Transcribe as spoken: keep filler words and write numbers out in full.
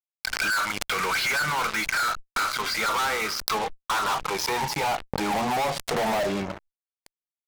La mitología nórdica asociaba esto a la presencia de un monstruo marino.